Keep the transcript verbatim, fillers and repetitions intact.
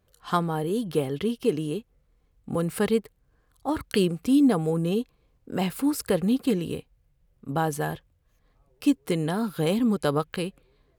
ہماری گیلری کے لیے منفرد اور قیمتی نمونے محفوظ کرنے کے لیے بازار کتنا غیر متوقع